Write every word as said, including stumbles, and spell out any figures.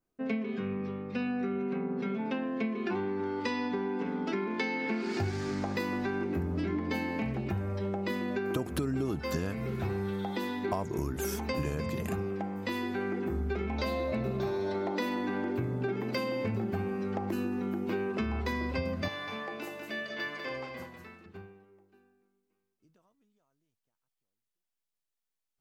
doktor Ludde av Ulf Löfgren.